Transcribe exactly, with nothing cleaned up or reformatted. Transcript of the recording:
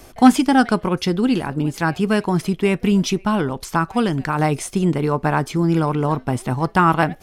Consideră că procedurile administrative constituie principalul obstacol în calea extinderii operațiunilor lor peste hotare.